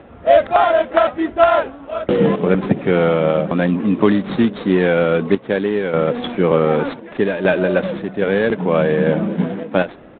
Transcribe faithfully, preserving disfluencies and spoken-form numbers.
Et pas le capital. Le problème, c'est qu'on a une, une politique qui est euh, décalée euh, sur euh, ce qu'est la, la, la société réelle, quoi. Et, euh, enfin,